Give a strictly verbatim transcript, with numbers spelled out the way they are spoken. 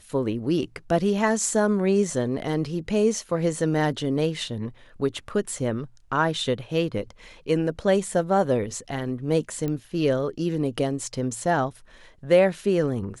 fully weak, but he has some reason, and he pays for his imagination, which puts him, I should hate it, in the place of others, and makes him feel, even against himself, their feelings.